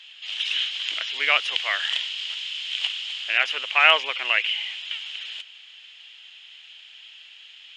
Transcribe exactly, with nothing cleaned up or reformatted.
That's what we got so far. And that's what the pile's looking like.